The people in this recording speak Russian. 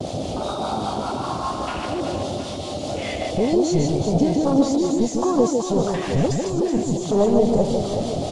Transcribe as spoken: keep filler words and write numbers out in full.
Раньше здесь был с скоростью восемнадцать километров.